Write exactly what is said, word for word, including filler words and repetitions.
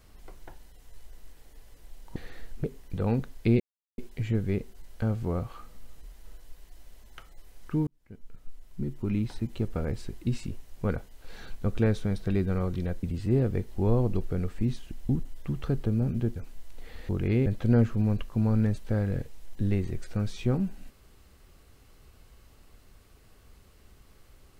Donc, et je vais avoir toutes mes polices qui apparaissent ici. Voilà. Donc là, elles sont installées dans l'ordinateur utilisé avec Word, OpenOffice ou tout traitement de temps. Maintenant, je vous montre comment on installe les extensions.